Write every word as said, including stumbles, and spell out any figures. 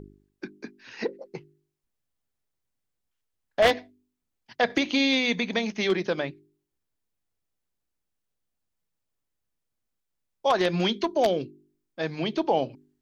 É, é pique Big Bang Theory também. Olha, é muito bom. É muito bom.